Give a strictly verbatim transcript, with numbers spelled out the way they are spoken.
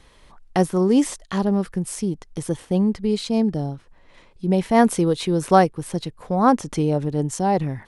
As the least atom of conceit is a thing to be ashamed of, you may fancy what she was like with such a quantity of it inside her.